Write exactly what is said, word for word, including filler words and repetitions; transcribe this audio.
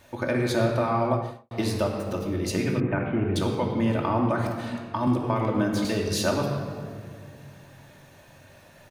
nog ergens uit te halen, is dat, dat jullie zeggen van ja, geef eens ook wat meer aandacht aan de parlementsleden zelf.